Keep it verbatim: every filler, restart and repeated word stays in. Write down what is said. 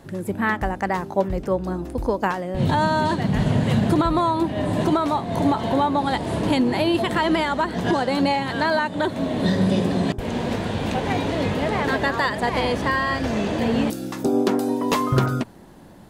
ถึงสิบห้ากรกฎาคมในตัวเมืองฟุกุโอกะเลยเออคุมามองคุมามองคุมาคุมามองอะไรเห็นไอ้คล้ายๆแมวปะหัวแดงๆน่ารักเนอะนากาตะสเตชัน